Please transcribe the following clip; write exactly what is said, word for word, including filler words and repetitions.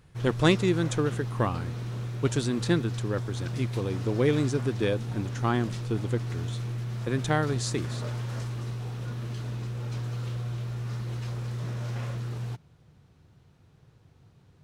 Their plaintive and terrific cry, which was intended to represent equally the wailings of the dead and the triumph of the victors, had entirely ceased.